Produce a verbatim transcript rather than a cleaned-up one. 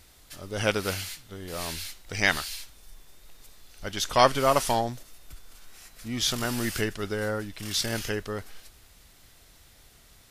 uh, the head of the the, um, the hammer. I just carved it out of foam. Use some emery paper there. You can use sandpaper.